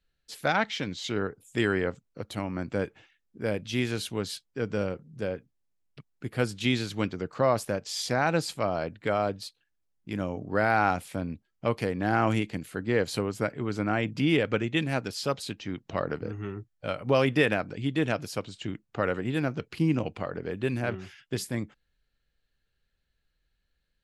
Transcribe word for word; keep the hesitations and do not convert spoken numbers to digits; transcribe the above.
faction theory of atonement, that that Jesus was uh, the that because Jesus went to the cross, that satisfied God's, you know, wrath, and okay, now he can forgive. So it was that it was an idea, but he didn't have the substitute part of it. Mm-hmm. Uh, well, he did have the, he did have the substitute part of it. He didn't have the penal part of it. It didn't have mm. this thing.